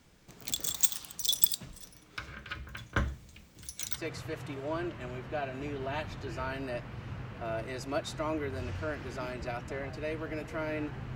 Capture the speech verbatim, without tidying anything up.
six fifty-one, and we've got a new latch design that uh, is much stronger than the current designs out there, and today we're going to try and